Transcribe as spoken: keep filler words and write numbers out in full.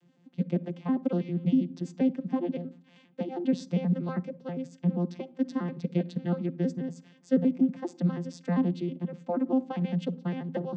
can get the capital you need to stay competitive. They understand the marketplace and will take the time to get to know your business so they can customize a strategy and affordable financial plan that will